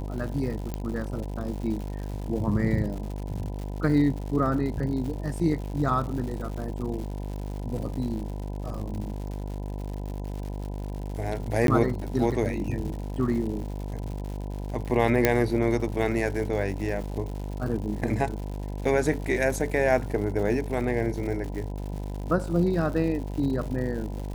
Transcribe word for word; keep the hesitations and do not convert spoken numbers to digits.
अलग ही है कुछ। मुझे ऐसा लगता है कि वो हमें कहीं पुराने कहीं ऐसी एक याद में ले जाता है जो बहुत ही अम, हाँ भाई, वो हमारे दिल वो के तो है ही करीब है। हो, जुड़ी हो। अब पुराने गाने सुनोगे तो पुरानी यादें तो आएगी आपको, अरे है बिल्कुल ना? बिल्कुल। तो वैसे क- ऐसा क्या याद कर रहे थे भाई, ये पुराने गाने सुनने लग गए? बस वही यादें कि अपने